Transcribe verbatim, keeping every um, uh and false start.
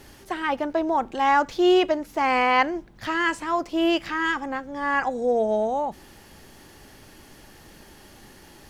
จ่ายกันไปหมดแล้วที่เป็นแสนค่าเช่าที่ค่าพนักงานโอ้โห